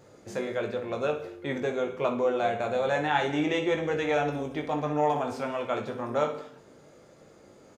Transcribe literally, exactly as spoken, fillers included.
ിൽ കളിച്ചിട്ടുള്ളത് വിവിധ ക്ലബ്ബുകളിലായിട്ട്. അതേപോലെ തന്നെ ഐ ലീഗിലേക്ക് വരുമ്പോഴത്തേക്ക് ഏതാണ്ട് നൂറ്റി പന്ത്രണ്ടോളം മത്സരങ്ങൾ കളിച്ചിട്ടുണ്ട്.